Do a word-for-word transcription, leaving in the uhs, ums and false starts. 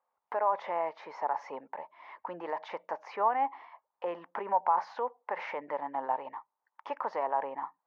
però c'è, ci sarà sempre, quindi l'accettazione è il primo passo per scendere nell'arena. Che cos'è l'arena?